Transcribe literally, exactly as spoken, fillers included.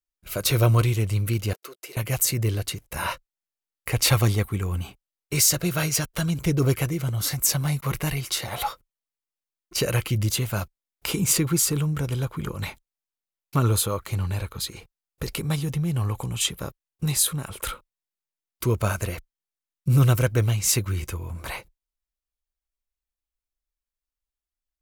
Faceva morire d'invidia tutti i ragazzi della città. Cacciava gli aquiloni e sapeva esattamente dove cadevano senza mai guardare il cielo. C'era chi diceva che inseguisse l'ombra dell'aquilone, ma lo so che non era così, perché meglio di me non lo conosceva nessun altro. Tuo padre non avrebbe mai inseguito ombre.